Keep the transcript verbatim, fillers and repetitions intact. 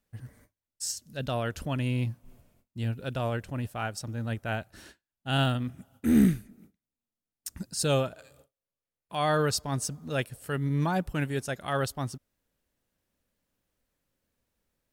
a dollar twenty, you know, a dollar twenty-five, something like that. Um, so our responsibility, like from my point of view, it's like our responsibility